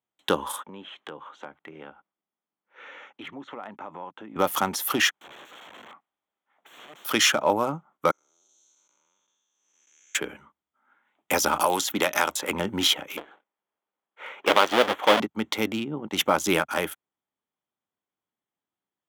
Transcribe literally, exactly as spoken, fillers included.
Doch, nicht doch, sagte er. Ich muss wohl ein paar Worte über Franz Frisch. Frischauer war schön. Er sah aus wie der Erzengel Michael. Er war sehr befreundet mit Teddy und ich war sehr eifrig.